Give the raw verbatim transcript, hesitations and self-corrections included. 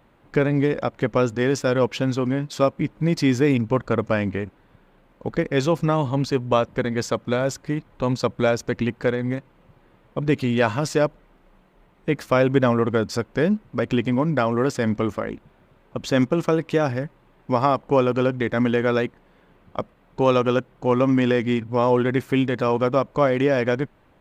करेंगे आपके पास ढेर सारे ऑप्शंस होंगे, सो आप इतनी चीज़ें इंपोर्ट कर पाएंगे। ओके, एज ऑफ नाउ हम सिर्फ बात करेंगे सप्लायर्स की, तो हम सप्लायर्स पे क्लिक करेंगे। अब देखिए यहाँ से आप एक फ़ाइल भी डाउनलोड कर सकते हैं by clicking on download a sample file. अब सैम्पल फाइल क्या है, वहाँ आपको अलग अलग डेटा मिलेगा, लाइक आपको अलग अलग कॉलम मिलेगी, वहाँ ऑलरेडी फिल डेटा होगा, तो आपको आइडिया आएगा कि